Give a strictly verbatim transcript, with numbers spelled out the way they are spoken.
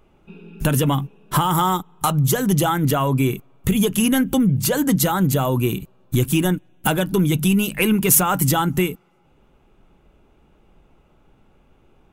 तर्जमा, हाँ हाँ अब जल्द जान जाओगे, फिर यकीनन तुम जल्द जान जाओगे। यकीनन अगर तुम यकीनी इल्म के साथ जानते